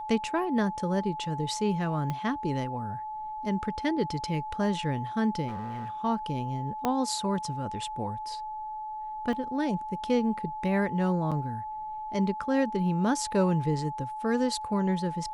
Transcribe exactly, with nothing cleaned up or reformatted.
They tried not to let each other see how unhappy they were, and pretended to take pleasure in hunting and hawking and all sorts of other sports. But at length the king could bear it no longer, and declared that he must go and visit the furthest corners of his